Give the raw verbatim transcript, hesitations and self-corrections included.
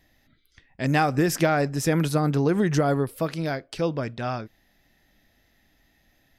And now this guy, this Amazon delivery driver, fucking got killed by dogs.